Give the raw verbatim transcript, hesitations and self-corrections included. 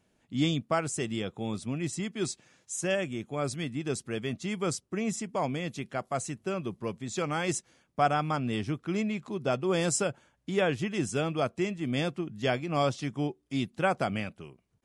e, em parceria com os municípios, segue com as medidas preventivas, principalmente capacitando profissionais para manejo clínico da doença e agilizando o atendimento, diagnóstico e tratamento.